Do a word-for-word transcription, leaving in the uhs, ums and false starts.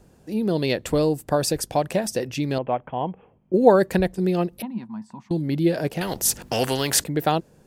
email me at twelve parsecs podcast at gmail dot com or connect with me on any of my social media accounts. All the links can be found